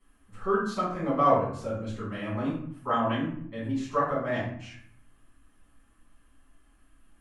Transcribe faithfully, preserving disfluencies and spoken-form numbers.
"Heard something about it," said Mister Manley, frowning, and he struck a match.